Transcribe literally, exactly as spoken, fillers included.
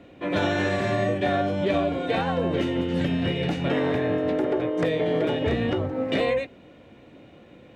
Mind up, you're going to be mine.